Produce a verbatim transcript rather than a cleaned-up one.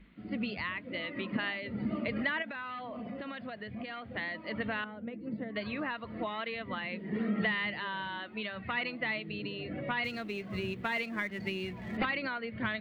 to be active, because it's not about so much what the scale says, it's about making sure that you have a quality of life that, uh, you know, fighting diabetes, fighting obesity, fighting heart disease, fighting all these chronic